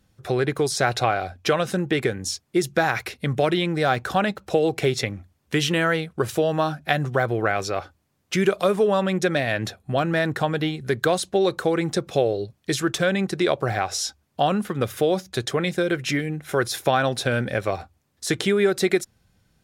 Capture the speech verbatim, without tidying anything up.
Political satire Jonathan Biggins is back, embodying the iconic Paul Keating, visionary, reformer and rabble-rouser. Due to overwhelming demand, one-man comedy The Gospel According to Paul is returning to the Opera House, on from the fourth to twenty-third of June for its final term ever. Secure your tickets